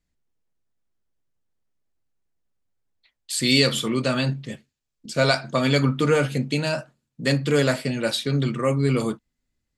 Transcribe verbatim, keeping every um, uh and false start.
Sí, absolutamente. O sea, la, para mí la cultura argentina, dentro de la generación del rock de los